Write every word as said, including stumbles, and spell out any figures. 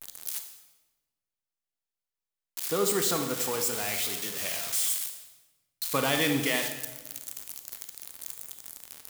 Those were some of the toys that I actually did have. But I didn't get